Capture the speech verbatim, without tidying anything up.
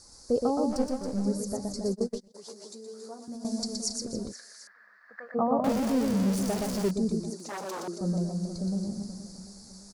They all differ in respect to the worship due from man to his Creator. They all agree in respect to the duties from man to man.